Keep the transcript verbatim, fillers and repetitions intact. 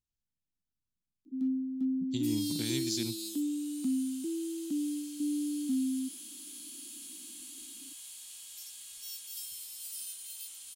Y es difícil.